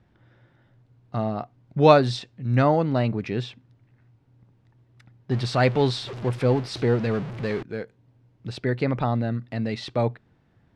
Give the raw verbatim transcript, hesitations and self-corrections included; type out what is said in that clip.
uh, was known languages. The disciples were filled with Spirit. They were they, they the Spirit came upon them, and they spoke